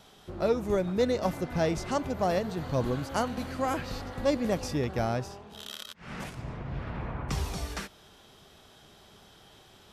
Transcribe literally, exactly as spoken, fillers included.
Over a minute off the pace, hampered by engine problems, and he crashed. Maybe next year, guys.